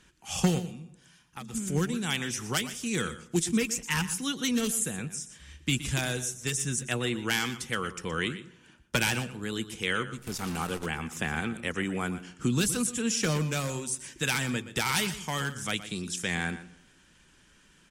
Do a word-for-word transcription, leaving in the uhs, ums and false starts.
home of the forty-niners right here, which makes absolutely no sense because this is L A Ram territory. But I don't really care because I'm not a Ram fan. Everyone who listens to the show knows that I am a die-hard Vikings fan.